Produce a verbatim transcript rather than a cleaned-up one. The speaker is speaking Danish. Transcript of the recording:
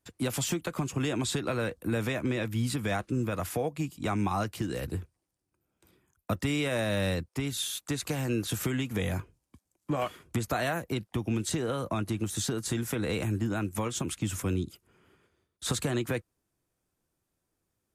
Jeg forsøgte at kontrollere mig selv og lade, lade være med at vise verden, hvad der foregik. Jeg er meget ked af det. Og det, er, det, det skal han selvfølgelig ikke være. Nej. Hvis der er et dokumenteret og en diagnosticeret tilfælde af, at han lider af en voldsom skizofreni, så skal han ikke være